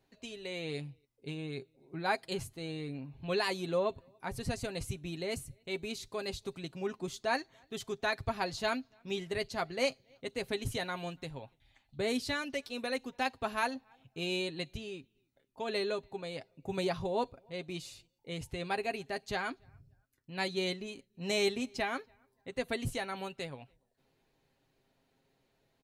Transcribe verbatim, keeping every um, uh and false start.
tile ulak este molayilop asociaciones civiles ebish con estuklik mulkustal tushkutak pahalsham Mildred Chable este Feliciana Montejo beishan te kimbele kutak pahal e leti kolelop kumeyahob ebish este Margarita Cham Nayeli Nelly Cham este Feliciana Montejo